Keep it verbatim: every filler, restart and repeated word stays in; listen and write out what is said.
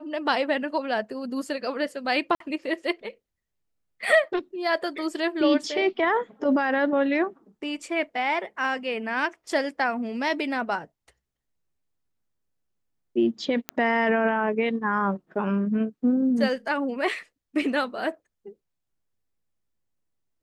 अपने भाई बहनों को बुलाती हूँ दूसरे कमरे से, भाई पानी दे दे। या तो दूसरे फ्लोर से। पीछे क्या, दोबारा बोलियो। पीछे पैर आगे नाक, चलता हूँ मैं बिना बात। पीछे पैर और आगे नाक, हम्म, हम्म, चलता हूँ मैं बिना बात।